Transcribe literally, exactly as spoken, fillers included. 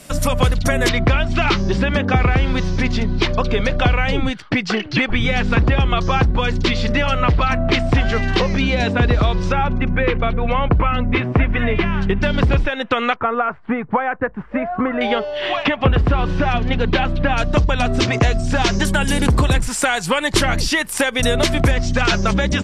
Stop for the penalty gangster. They say make a rhyme with pigeon. Okay, make a rhyme with pigeon. Baby, yes, I did on my bad boys bitch. She did on a bad bitch syndrome. O B S, I did observe the babe. I be one bang this evening. They tell me so send it on knock on last week. Why I thirty-six million? Came from the south side, nigga, that's that. Talk about to be exact. This not lyrical exercise. Running track, shit's everything. Don't be bench that. I bet you